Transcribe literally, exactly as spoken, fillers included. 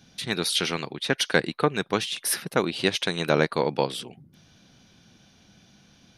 Niedostrzeżono ucieczkę i konny pościg schwytał ich jeszcze niedaleko obozu.